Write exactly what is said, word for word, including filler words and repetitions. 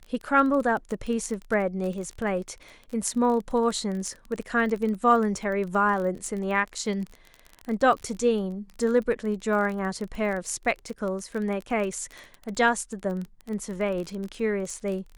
He crumbled up the piece of bread near his plate, in small portions, with a kind of involuntary violence in the action, and Doctor Dean, deliberately drawing out a pair of spectacles from their case, adjusted them and surveyed him curiously.